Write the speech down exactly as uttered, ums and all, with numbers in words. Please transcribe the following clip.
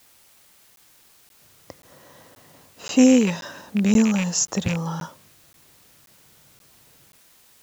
фея белая стрела